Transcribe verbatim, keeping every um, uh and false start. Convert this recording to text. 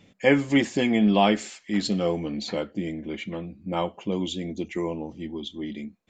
Everything in life is an omen, said the Englishman, now closing the journal he was reading.